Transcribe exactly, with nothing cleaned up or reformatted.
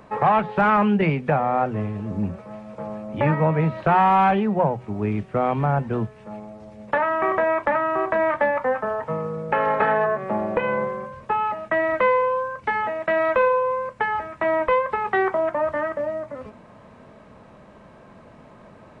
'Cause someday, darling, you're gonna be sorry you walked away from my door.